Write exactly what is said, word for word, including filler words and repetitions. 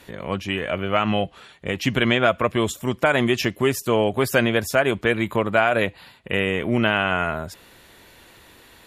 Oggi avevamo, eh, ci premeva proprio sfruttare invece questo, questo anniversario per ricordare eh, una